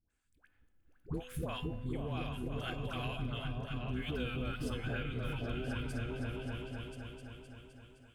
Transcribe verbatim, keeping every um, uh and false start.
Hvorfor Joab drepte Abner, utøver som hevn for